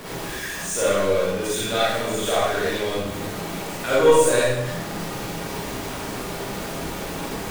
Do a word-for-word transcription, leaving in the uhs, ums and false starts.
So uh, this should not come as a shocker to anyone. I will say,